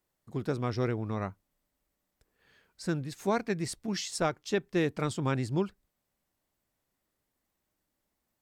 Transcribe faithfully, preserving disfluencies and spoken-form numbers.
facultăți majore unora. Sunt foarte dispuși să accepte transumanismul?